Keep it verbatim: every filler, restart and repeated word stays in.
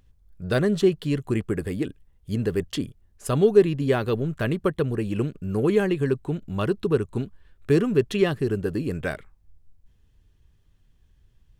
தனஞ்செய் கீர் குறிப்பிடுகையில், இந்த வெற்றி சமூக ரீதியாகவும் தனிப்பட்ட முறையிலும் நோயாளிகளுக்கும் மருத்துவருக்கும் பெரும் வெற்றியாக இருந்தது என்றார்.